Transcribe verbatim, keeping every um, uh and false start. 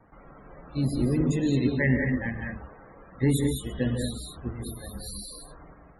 He is eventually repelled and Drizzt returns to his friends.